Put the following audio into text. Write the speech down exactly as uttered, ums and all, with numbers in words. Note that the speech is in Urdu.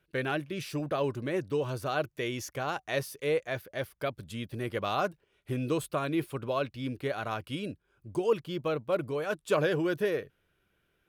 پینالٹی شوٹ آؤٹ میں دو ہزار تیئیس کا S A F F cup جیتنے کے بعد ہندوستانی فٹ بال ٹیم کے اراکین گول کیپر پر گویا چڑھے ہوئے تھے۔